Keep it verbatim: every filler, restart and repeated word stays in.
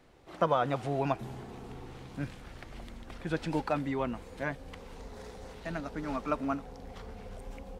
Tabanya vuwe man. Kiza chingo kambiwa na. Eh. Ena ngapenyo ngakula kumana.